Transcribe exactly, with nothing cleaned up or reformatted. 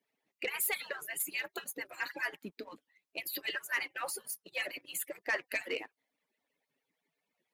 Crece en los desiertos de baja altitud, en suelos arenosos y arenisca calcárea.